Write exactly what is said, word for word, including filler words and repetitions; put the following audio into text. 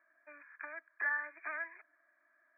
Blood and